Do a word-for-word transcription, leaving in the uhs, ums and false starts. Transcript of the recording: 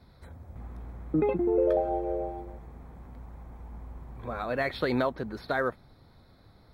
Wow, it actually melted the styrofoam.